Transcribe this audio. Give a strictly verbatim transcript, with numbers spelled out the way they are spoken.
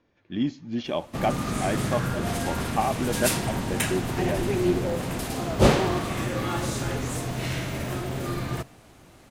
ließen sich auch ganz einfach als portable Webanwendung realisieren.